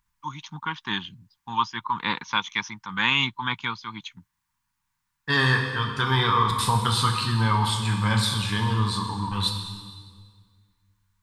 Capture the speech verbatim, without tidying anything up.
do ritmo que eu esteja. Com você, com- é, você acha que é assim também? E como é que é o seu ritmo? É, eu também eu sou uma pessoa que, né, ouço diversos gêneros ao mesmo